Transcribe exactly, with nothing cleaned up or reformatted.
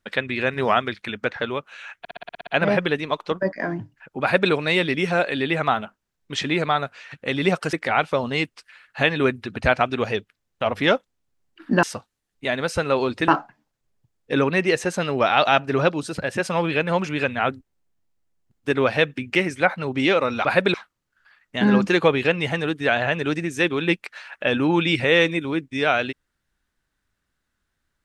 كان بيغني وعامل كليبات حلوه. انا ايوه، بحب القديم اكتر. بحبك قوي. وبحب الاغنيه اللي ليها اللي ليها معنى، مش اللي ليها معنى، اللي ليها قصه. عارفه اغنيه هاني الود بتاعت عبد الوهاب؟ تعرفيها؟ لا. قصه. يعني مثلا لو قلت لك لا. الاغنيه دي اساسا هو ع- عبد الوهاب، وأساس- اساسا هو بيغني، هو مش بيغني. عبد الوهاب بيجهز لحن وبيقرا اللحن. بحب اللحن. يعني لو امم. قلت لك هو بيغني هاني الود، هاني الود دي ازاي بيقول لك قالوا لي هاني الود علي.